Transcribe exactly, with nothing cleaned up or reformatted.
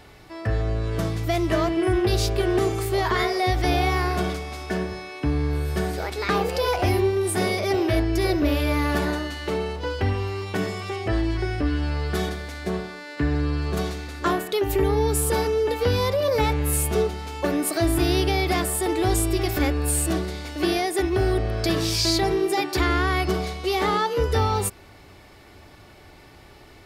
Wenn dort nun nicht genug für alle wär, dort auf der Insel im Mittelmeer. Auf dem Floß sind wir die Letzten, unsere Segel, das sind lustige Fetzen. Wir sind mutig schon seit Tagen, wir haben Durst.